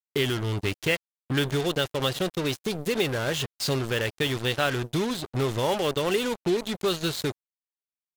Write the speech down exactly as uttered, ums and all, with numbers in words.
Et le long des quais, le bureau d'information touristique déménage. Son nouvel accueil ouvrira le douze novembre dans les locaux du poste de secours.